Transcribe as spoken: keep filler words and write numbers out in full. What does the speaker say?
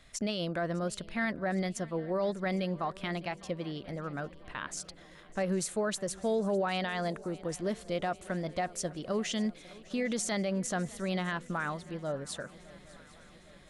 named are the most apparent remnants of a world-rending volcanic activity in the remote past, by whose force this whole Hawaiian island group was lifted up from the depths of the ocean, here descending some three and a half miles below the surface.